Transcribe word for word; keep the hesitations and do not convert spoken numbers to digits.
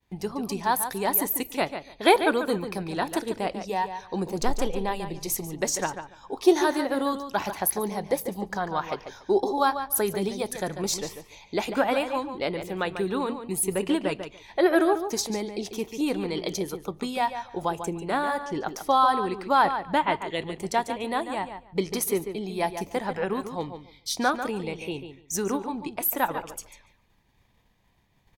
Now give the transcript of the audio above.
عندهم جهاز قياس السكر، غير عروض المكملات الغذائية ومنتجات العناية بالجسم والبشرة. وكل هذه العروض راح تحصلونها بس بمكان واحد، وهو صيدلية غرب مشرف. لحقوا عليهم، لأن مثل ما يقولون من سبق لبق. العروض تشمل الكثير من الأجهزة الطبية وفيتامينات للأطفال والكبار، بعد غير منتجات العناية بالجسم اللي يا كثرها بعروضهم. شناطرين للحين، زوروهم بأسرع وقت.